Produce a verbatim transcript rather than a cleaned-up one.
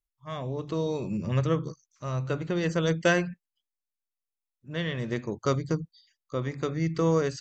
हाँ वो तो मतलब कभी कभी ऐसा लगता है। नहीं नहीं नहीं, देखो कभी कभी कभी कभी तो ऐसा